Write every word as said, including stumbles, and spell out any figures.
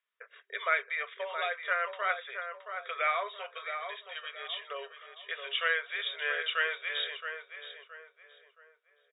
It might be a full lifetime process. Because I also believe in this theory that, you know, it's a transition and a transition.